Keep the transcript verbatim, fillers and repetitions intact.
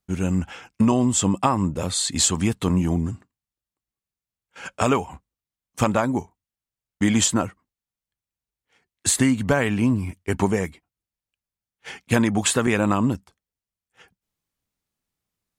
än någon som andas i Sovjetunionen. Hallå, Fandango. Vi lyssnar. Stig Bergling är på väg. Kan ni bokstavera namnet?